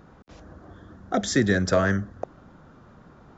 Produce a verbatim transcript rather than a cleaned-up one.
Obsidian time.